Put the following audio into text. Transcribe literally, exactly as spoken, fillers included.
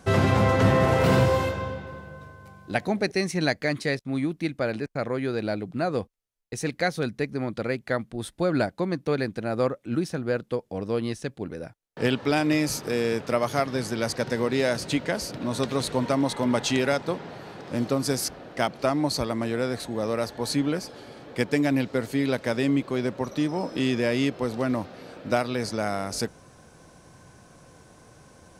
La competencia en la cancha es muy útil para el desarrollo del alumnado. Es el caso del TEC de Monterrey Campus Puebla, comentó el entrenador Luis Alberto Ordóñez Sepúlveda. El plan es eh, trabajar desde las categorías chicas. Nosotros contamos con bachillerato, entonces captamos a la mayoría de jugadoras posibles que tengan el perfil académico y deportivo, y de ahí, pues bueno, darles la